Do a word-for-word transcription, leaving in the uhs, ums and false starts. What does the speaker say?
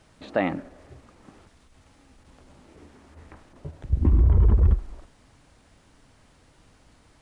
Stand.